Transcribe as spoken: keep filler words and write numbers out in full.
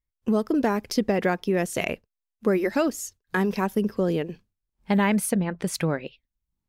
Welcome back to Bedrock U S A. We're your hosts. I'm Kathleen Quillian. And I'm Samantha Story.